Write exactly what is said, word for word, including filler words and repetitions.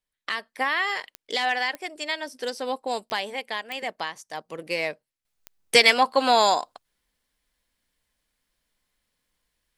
Acá, la verdad, Argentina, nosotros somos como país de carne y de pasta, porque tenemos como